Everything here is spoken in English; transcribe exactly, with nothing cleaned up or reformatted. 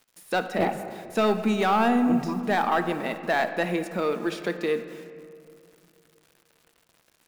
subtext. Yeah. So beyond mm-hmm. that argument that the Hays Code restricted